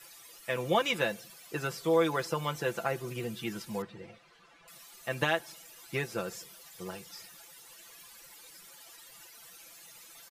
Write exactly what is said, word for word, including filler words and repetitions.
And one event is a story where someone says, I believe in Jesus more today. And that gives us light.